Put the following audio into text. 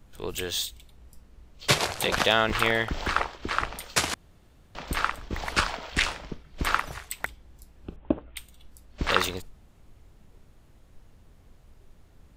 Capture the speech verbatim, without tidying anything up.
So we'll just dig down here. As you can